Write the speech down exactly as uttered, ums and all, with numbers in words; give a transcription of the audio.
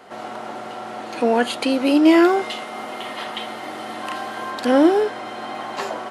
Watch T V now? Huh?